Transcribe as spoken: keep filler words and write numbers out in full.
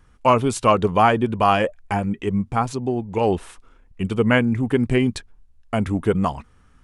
Artists are divided by an impassable gulf into the men who can paint and who cannot.